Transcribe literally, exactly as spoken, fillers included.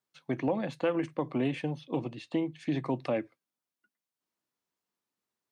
with long-established populations of a distinct physical type.